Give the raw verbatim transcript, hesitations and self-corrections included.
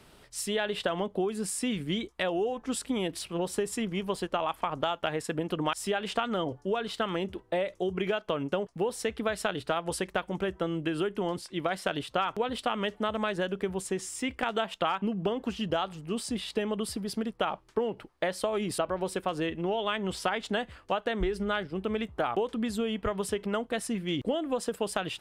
Se alistar é uma coisa, servir é outros quinhentos. Se você servir, você tá lá fardado, tá recebendo tudo mais. Se alistar, não. O alistamento é obrigatório. Então, você que vai se alistar, você que tá completando dezoito anos e vai se alistar, o alistamento nada mais é do que você se cadastrar no banco de dados do sistema do serviço militar. Pronto, é só isso. Dá pra você fazer no online, no site, né? Ou até mesmo na junta militar. Outro bizu aí pra você que não quer servir. Quando você for se alistar,